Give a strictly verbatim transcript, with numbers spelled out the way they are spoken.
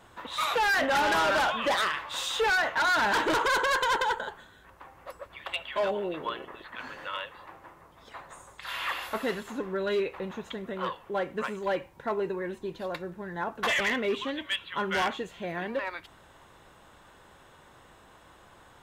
Shut no, up! No, no, no! Shut up! You think you're oh. the only one who's good with knives? Yes. Okay, this is a really interesting thing. Oh, like, this right. is like probably the weirdest detail ever pointed out, but the animation on Wash's hand